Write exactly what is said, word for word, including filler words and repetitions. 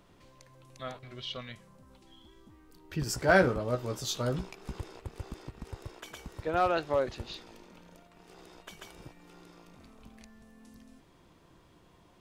Na, du bist Johnny. Pete ist geil, oder was? Wolltest du schreiben? Genau das wollte ich.